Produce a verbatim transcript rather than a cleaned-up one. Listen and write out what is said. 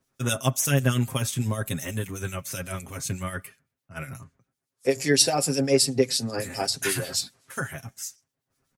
the upside down question mark and ended with an upside down question mark. I don't know. If you're south of the Mason-Dixon line, possibly yes. Perhaps.